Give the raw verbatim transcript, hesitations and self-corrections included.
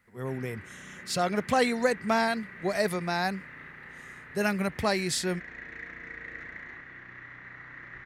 We're all in. So I'm going to play you Red Man, Whatever Man. Then I'm going to play you some